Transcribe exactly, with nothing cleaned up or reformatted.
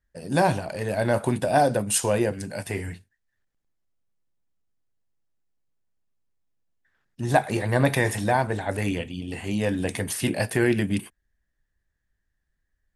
لا لا، انا كنت اقدم شويه من الاتاري. لا يعني انا كانت اللعبه العاديه دي اللي هي اللي كان فيه الاتاري اللي بي...